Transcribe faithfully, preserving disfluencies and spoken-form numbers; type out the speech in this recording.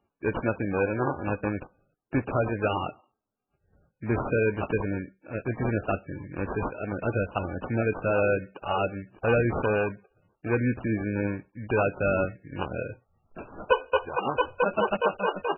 it's nothing more than that, and I think because of that, this uh, just isn't, uh, it isn't affecting me. It's just, I mean, as I found, it's not as uh, odd, as I said, that it's using that, uh, uh,